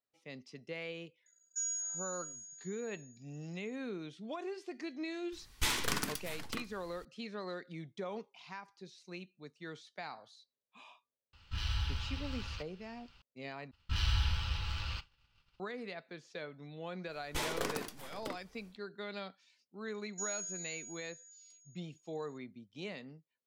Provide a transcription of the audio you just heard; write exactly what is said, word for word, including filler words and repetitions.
And today, her good news. What is the good news? Okay, teaser alert, teaser alert. You don't have to sleep with your spouse. Did she really say that? Yeah, I... Great episode, and one that I know that, well, I think you're going to really resonate with. Before we begin,